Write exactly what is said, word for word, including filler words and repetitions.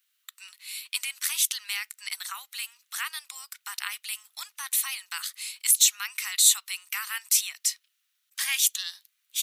In den Prechtelmärkten in Raubling, Brannenburg, Bad Aibling und Bad Feilenbach ist Schmankerl-Shopping garantiert. Prechtel.